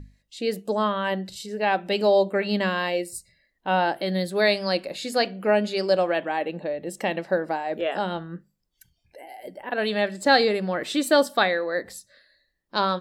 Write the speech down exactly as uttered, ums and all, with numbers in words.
She is blonde. She's got big old green eyes. Uh, and is wearing like, she's like grungy Little Red Riding Hood is kind of her vibe. Yeah. Um, I don't even have to tell you anymore. She sells fireworks. Um,